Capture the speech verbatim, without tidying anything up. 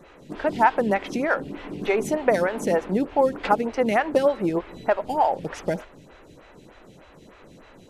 could happen next year. Jason Barron says Newport, Covington, and Bellevue have all expressed